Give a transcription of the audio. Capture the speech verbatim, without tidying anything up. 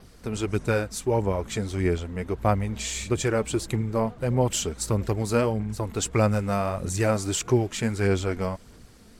tym, żeby te słowa o księdzu Jerzym, jego pamięć dociera wszystkim do najmłodszych. Stąd to muzeum, są też plany na zjazdy szkół księdza Jerzego.